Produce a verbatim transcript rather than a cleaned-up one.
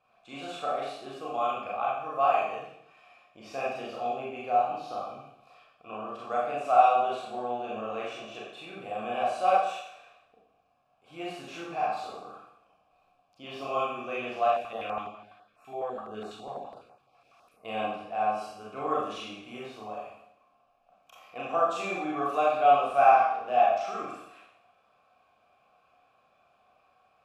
Jesus Christ is the one God provided. He sent his only begotten Son in order to reconcile this world in relationship to him, and as such, he is the true Passover. He is the one who laid his life down for this world. And as the door of the sheep, he is the way. In part two, we reflected on the fact that truth